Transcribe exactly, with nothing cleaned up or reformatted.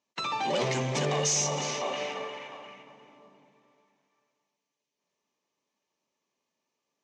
Welcome to us.